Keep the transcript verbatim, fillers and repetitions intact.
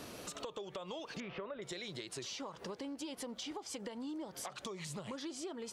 Кто-то утонул, и еще налетели индейцы. Черт, вот индейцам чего всегда не имется? А кто их знает? Мы же земли